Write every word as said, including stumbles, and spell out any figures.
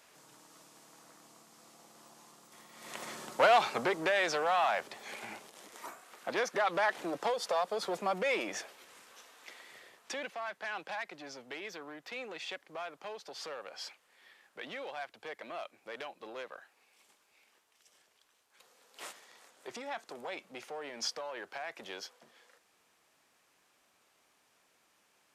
Well, the big day's arrived. I just got back from the post office with my bees. Two to five pound packages of bees are routinely shipped by the Postal Service, but you will have to pick them up. They don't deliver. If you have to wait before you install your packages,